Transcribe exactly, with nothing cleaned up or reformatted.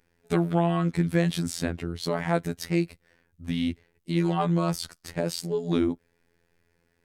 the wrong convention center, so I had to take the Elon Musk Tesla loop